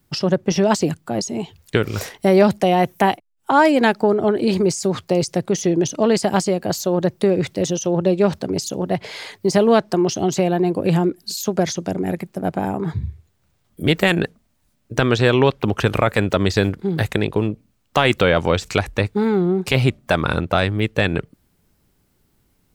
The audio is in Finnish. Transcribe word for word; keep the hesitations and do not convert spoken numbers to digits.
suhde pysyy asiakkaisiin. Kyllä. Ja johtaja, että aina kun on ihmissuhteista kysymys, oli se asiakassuhde, työyhteisösuhde, johtamissuhde, niin se luottamus on siellä niin kuin ihan super, super merkittävä pääoma. Miten tämmöisiä luottamuksen rakentamisen mm. ehkä niin kuin taitoja voisit lähteä mm. kehittämään tai miten